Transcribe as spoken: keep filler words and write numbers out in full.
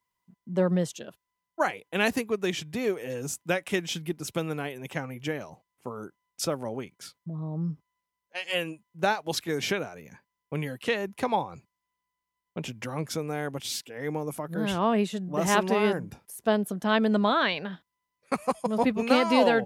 their mischief. Right. And I think what they should do is that kid should get to spend the night in the county jail for several weeks. Um, and that will scare the shit out of you. When you're a kid, come on. Bunch of drunks in there, bunch of scary motherfuckers. Oh, he should Lesson have to learned. spend some time in the mine. Most people oh, can't no. do their